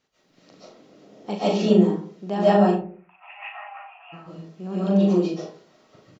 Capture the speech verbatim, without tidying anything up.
Афина, давай. И он не будет.